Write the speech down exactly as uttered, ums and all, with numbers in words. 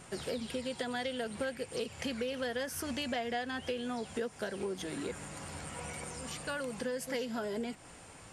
એમ કે તમારે લગભગ એકથી બે વર્ષ સુધી બેડાના તેલનો ઉપયોગ કરવો જોઈએ. પુષ્કળ ઉધરસ થઈ હોય અને